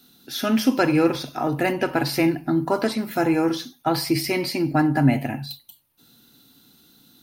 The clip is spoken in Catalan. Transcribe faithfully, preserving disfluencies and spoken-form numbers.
Són superiors al trenta per cent en cotes inferiors als sis-cents cinquanta metres.